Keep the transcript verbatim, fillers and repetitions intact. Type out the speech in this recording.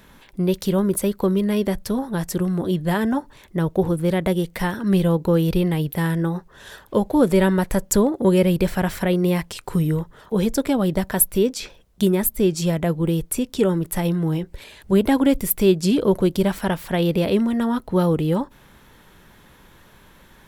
nĩ kilomita ikũmi na ithatũ gaturumo ithano na ũkũhũthĩra ndagĩka mĩrongo ĩrĩ na ithano. Ũkũhũthĩra matatũ ũgereire barabara-inĩ ya Kikuyu, ũhĩtũke Waithaka stage nginya stage ya Dagoretti kilomita ĩmwe. Wĩ Dagoretti stage ũkũingĩra barabara ĩrĩa ĩmwe na waku wa ũrĩo,